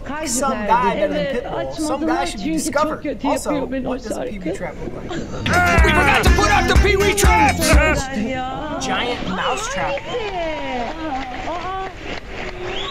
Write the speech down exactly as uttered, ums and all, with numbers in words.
Some guy better than Pitbull. Some guy should be discovered. Also, what does a Pee-wee trap look like? We forgot to put up the Pee-wee traps! Giant mouse trap.